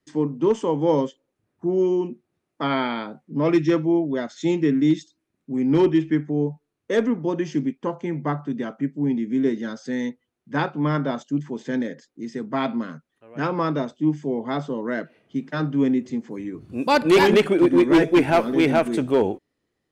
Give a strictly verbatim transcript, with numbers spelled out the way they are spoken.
for those of us who are knowledgeable, we have seen the list, we know these people, everybody should be talking back to their people in the village and saying, that man that stood for Senate is a bad man. Right. That man that stood for House of Rep, he can't do anything for you. But Nick, Nick we, we, we, we have, we have to go.